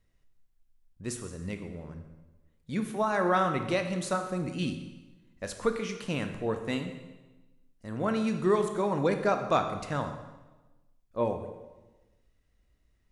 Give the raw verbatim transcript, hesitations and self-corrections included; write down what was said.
This was a nigger woman. You fly around to get him something to eat, as quick as you can, poor thing. And one of you girls go and wake up Buck and tell him. Oh,